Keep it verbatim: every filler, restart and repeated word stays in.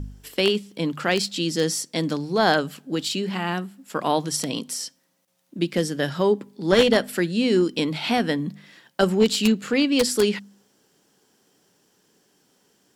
faith in Christ Jesus, and the love which you have for all the saints, because of the hope laid up for you in heaven, of which you previously heard.